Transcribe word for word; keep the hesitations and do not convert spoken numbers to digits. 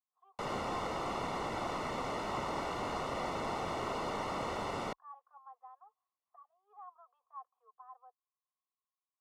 कार्यक्रममा जानु साह्रै राम्रो विचार थियो पार्वती।